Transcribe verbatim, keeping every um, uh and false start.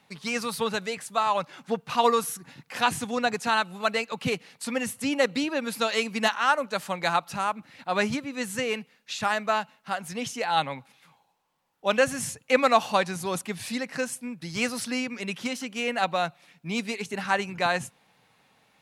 Jesus unterwegs war und wo Paulus krasse Wunder getan hat, wo man denkt, okay, zumindest die in der Bibel müssen doch irgendwie eine Ahnung davon gehabt haben. Aber hier, wie wir sehen, scheinbar hatten sie nicht die Ahnung. Und das ist immer noch heute so. Es gibt viele Christen, die Jesus lieben, in die Kirche gehen, aber nie wirklich den Heiligen Geist